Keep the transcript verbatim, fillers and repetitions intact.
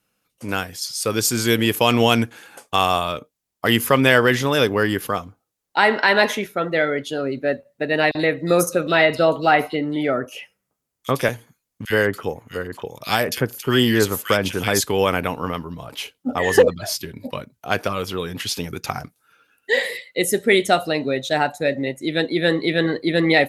Nice. So this is gonna be a fun one. Uh, are you from there originally? Like, where are you from? I'm I'm actually from there originally, but but then I lived most of my adult life in New York. Okay. Very cool. Very cool. I took three years of French in high school, and I don't remember much. I wasn't the best student, but I thought it was really interesting at the time. It's a pretty tough language, I have to admit. Even even even even me, I